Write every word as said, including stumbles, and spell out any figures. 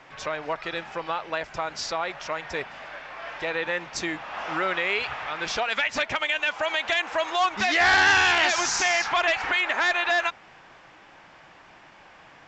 Try and work it in from that left-hand side, trying to get it into Rooney, and the shot eventually coming in there from again from long distance. Yes! It was saved, but it's been headed in.